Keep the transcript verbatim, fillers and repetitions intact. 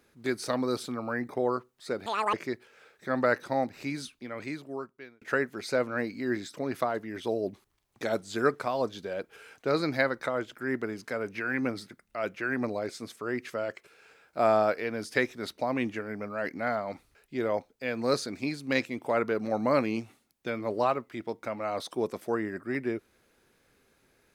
did some of this in the Marine Corps, said, hey, I like it. Come back home. He's, you know, he's worked in the trade for seven or eight years. He's twenty-five years old, got zero college debt, doesn't have a college degree, but he's got a journeyman's uh, journeyman license for H V A C, uh, and is taking his plumbing journeyman right now. You know, and listen, he's making quite a bit more money than a lot of people coming out of school with a four-year degree do.